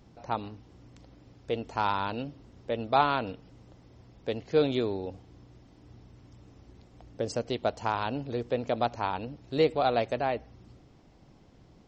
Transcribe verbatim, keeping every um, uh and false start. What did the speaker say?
ธรรมเป็นฐานเป็นบ้านเป็นเครื่องอยู่เป็นสติปัฏฐานหรือเป็นกรรมฐานเรียกว่าอะไรก็ได้